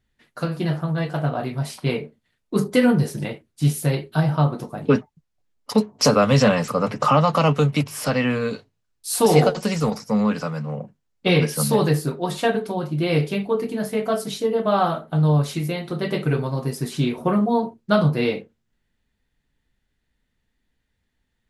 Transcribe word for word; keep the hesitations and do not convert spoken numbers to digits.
過激な考え方がありまして、売ってるんですね。実際、iHerb とかに。これ、取っちゃダメじゃないですか。だって体から分泌される生そう。活リズムを整えるためのものでええ、すよね。そうです。おっしゃる通りで、健康的な生活していれば、あの、自然と出てくるものですし、ホルモンなので、